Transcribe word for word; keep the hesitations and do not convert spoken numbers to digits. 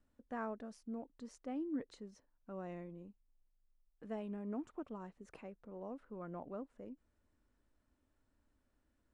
But thou dost not disdain riches, O Ione. They know not what life is capable of who are not wealthy.